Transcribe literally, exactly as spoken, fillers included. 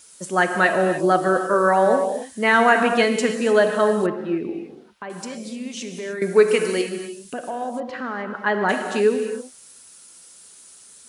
Just like my old lover Earl, now I begin to feel at home with you. I did use you very wickedly, but all the time I liked you.